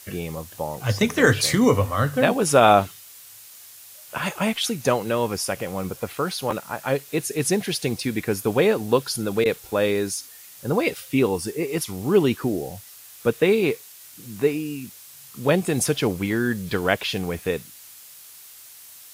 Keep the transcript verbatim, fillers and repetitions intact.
game of Bonk. I think there are two of them, aren't there? That was uh I, I actually don't know of a second one, but the first one, I, I it's it's interesting too because the way it looks and the way it plays and the way it feels, it, it's really cool. But they they went in such a weird direction with it